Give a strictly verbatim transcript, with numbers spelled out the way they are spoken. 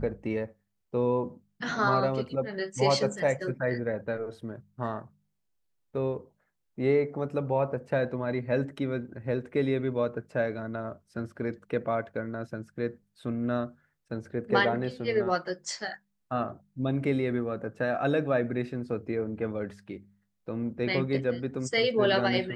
करती है, तो हाँ, हमारा क्योंकि मतलब बहुत प्रोनाउंसिएशन अच्छा ऐसे होते एक्सरसाइज हैं। रहता है उसमें। हाँ, तो ये एक मतलब बहुत अच्छा है तुम्हारी हेल्थ की, हेल्थ के लिए भी बहुत अच्छा है गाना, संस्कृत के पाठ करना, संस्कृत सुनना, संस्कृत के मन गाने के लिए भी सुनना। बहुत अच्छा है। हाँ, मन के लिए भी बहुत अच्छा है, अलग वाइब्रेशंस होती है उनके वर्ड्स की। तुम नहीं देखोगे जब भी तुम सही संस्कृत बोला, गाने सुन।